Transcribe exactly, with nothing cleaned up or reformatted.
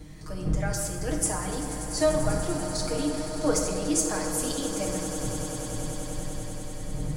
Con interossi dorsali sono quattro muscoli posti negli spazi intermedi.